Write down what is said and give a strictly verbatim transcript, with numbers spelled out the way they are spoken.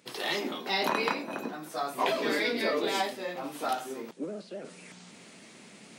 Damn. Andy, I'm saucy. I'm saucy. I'm saucy.